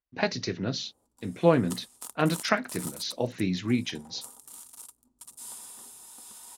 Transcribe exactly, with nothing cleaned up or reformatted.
competitiveness, employment, and attractiveness of these regions.